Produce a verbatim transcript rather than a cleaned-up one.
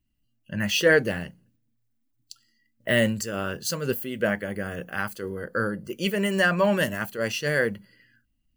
And I shared that. And uh, some of the feedback I got afterward, or even in that moment after I shared,